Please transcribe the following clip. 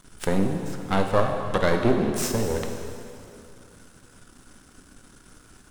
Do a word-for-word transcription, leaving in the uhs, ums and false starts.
Things I thought, but I didn't say it.